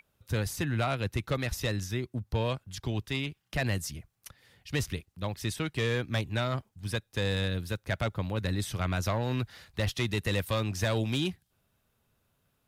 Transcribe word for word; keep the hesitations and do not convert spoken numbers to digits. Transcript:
cellulaire a été commercialisé ou pas du côté canadien. Je m'explique. Donc, c'est sûr que maintenant, vous êtes euh, vous êtes capable comme moi d'aller sur Amazon, d'acheter des téléphones Xiaomi.